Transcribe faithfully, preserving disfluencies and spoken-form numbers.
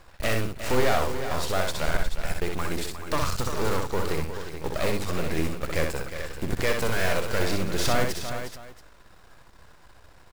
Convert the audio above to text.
En voor jou als luisteraar heb ik maar liefst tachtig euro korting op een van de drie pakketten. Die pakketten, nou ja, dat kan je zien op de site.